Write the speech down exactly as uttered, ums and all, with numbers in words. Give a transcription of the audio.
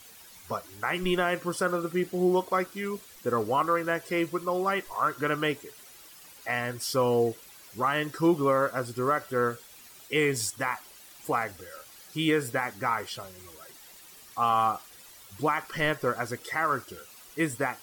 But ninety-nine percent of the people who look like you that are wandering that cave with no light aren't going to make it. And so Ryan Coogler, as a director, is that flag bearer. He is that guy shining the light. Uh, Black Panther, as a character, is that